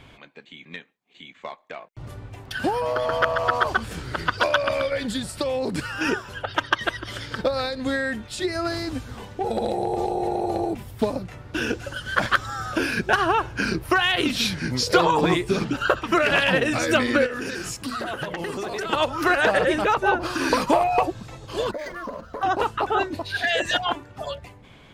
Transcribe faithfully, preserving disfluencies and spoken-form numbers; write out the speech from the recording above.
That he knew he fucked up. Oh, oh engine stalled. And we're chilling. Oh fuck. Ah, Fresh! Stop! Fresh! Stop it! Stop, Fresh! No!